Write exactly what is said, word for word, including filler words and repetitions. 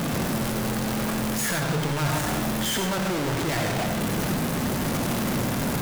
Santo Tomás, suma teología.